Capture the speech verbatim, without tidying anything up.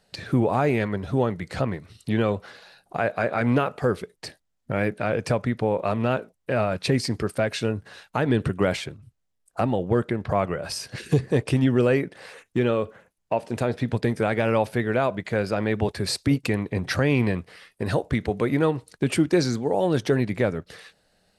who I am and who I'm becoming. You know, I, I I'm not perfect, right? I tell people I'm not uh, chasing perfection. I'm in progression. I'm a work in progress. Can you relate? You know, oftentimes people think that I got it all figured out because I'm able to speak and, and train and, and help people. But, you know, the truth is, is we're all on this journey together.